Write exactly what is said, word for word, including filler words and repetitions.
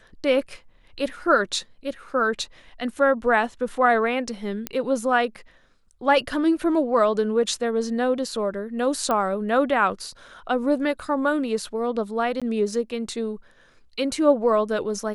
Dick, it hurt, it hurt, and for a breath before I ran to him, it was like, like coming from a world in which there was no disorder, no sorrow, no doubts, a rhythmic, harmonious world of light and music into, into a world that was like